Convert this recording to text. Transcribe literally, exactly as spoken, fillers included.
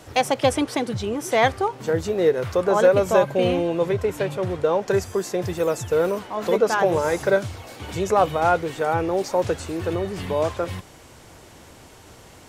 Essa aqui é cem por cento jeans, certo? Jardineira. Todas Olha elas é com noventa e sete algodão, três por cento de elastano. Olha todas detalhes. Com lycra. Jeans lavado já, não solta tinta, não desbota.